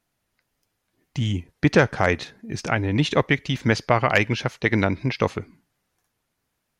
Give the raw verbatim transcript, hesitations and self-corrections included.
Die "Bitterkeit" ist eine nicht objektiv messbare Eigenschaft der genannten Stoffe.